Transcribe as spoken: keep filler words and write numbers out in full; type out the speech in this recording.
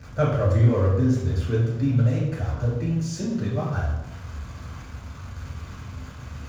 A bravura business with Demon Egg Cup had been simply vile.